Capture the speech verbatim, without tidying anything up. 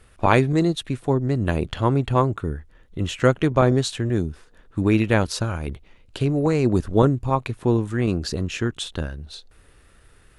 Five minutes before midnight, Tommy Tonker, instructed by Mister Newth, who waited outside, came away with one pocketful of rings and shirt studs.